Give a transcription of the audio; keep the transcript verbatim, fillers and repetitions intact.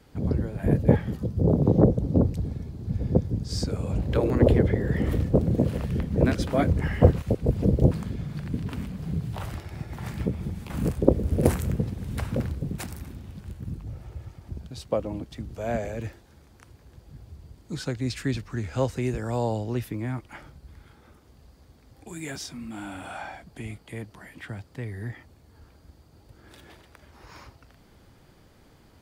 I wonder that. So don't want to camp here in that spot. This spot don't look too bad. Looks like these trees are pretty healthy. They're all leafing out. We got some uh, big dead branch right there.